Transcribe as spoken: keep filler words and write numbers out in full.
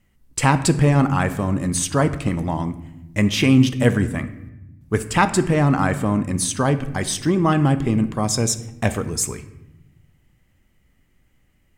Tap to Pay on iPhone and Stripe came along and changed everything. With Tap to Pay on iPhone and Stripe, I streamlined my payment process effortlessly.